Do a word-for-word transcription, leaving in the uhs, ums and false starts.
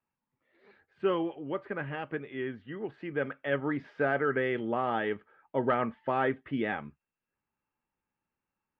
So what's going to happen is you will see them every Saturday live around five p m